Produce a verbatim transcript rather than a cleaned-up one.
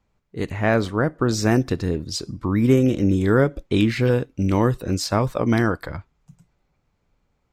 It has representatives breeding in Europe, Asia, North and South America.